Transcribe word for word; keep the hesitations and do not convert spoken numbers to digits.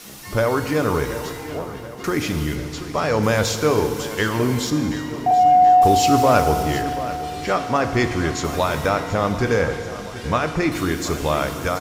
power generators, tracing units, biomass stoves, heirloom suits, coal survival gear. Shop My Patriot Supply dot com today. My Patriot Supply dot com